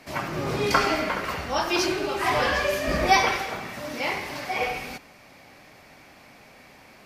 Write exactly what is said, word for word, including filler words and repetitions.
Wat wist ik nog? Ja. Ja?